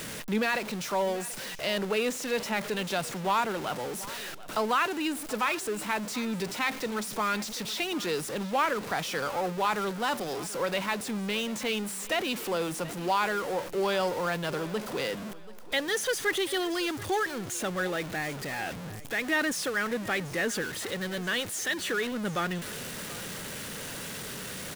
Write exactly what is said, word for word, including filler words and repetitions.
pneumatic controls, and ways to detect and adjust water levels. A lot of these devices had to detect and respond to changes in water pressure or water levels, or they had to maintain steady flows of water or oil or another liquid. And this was particularly important somewhere like Baghdad. Baghdad is surrounded by desert, and in the ninth century, when the Banu